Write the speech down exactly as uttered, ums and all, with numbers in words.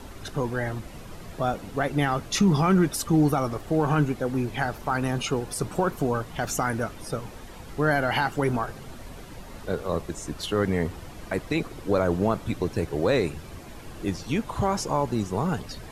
this program. But right now, two hundred schools out of the four hundred that we have financial support for have signed up. So we're at our halfway mark. Oh, it's extraordinary. I think what I want people to take away is you cross all these lines.